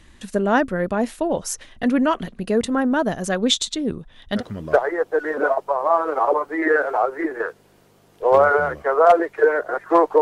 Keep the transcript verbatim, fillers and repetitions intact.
of the library by force and would not let me go to my mother as I wished to do. And تحية للأبهان العربية العزيزة وكذلك أشكركم